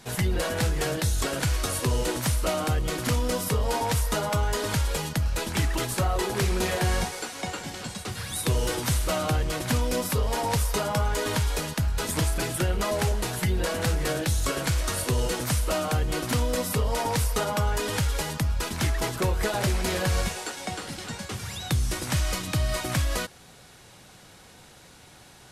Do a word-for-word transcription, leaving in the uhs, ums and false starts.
chwilę jeszcze. Zostań tu, zostań i pocałuj mnie. Zostań tu, zostań, zostań ze mną chwilę jeszcze. Zostań tu, zostań i pokochaj mnie.